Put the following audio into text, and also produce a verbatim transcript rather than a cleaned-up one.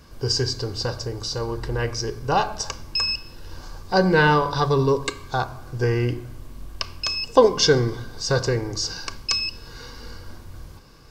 the system settings, so we can exit that and now have a look at the function settings.